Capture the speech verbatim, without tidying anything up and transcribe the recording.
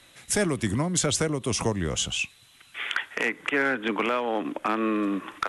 Θέλω τη γνώμη σας, θέλω το σχόλιο σας. Ε, κύριε Τζιγκουλάου, αν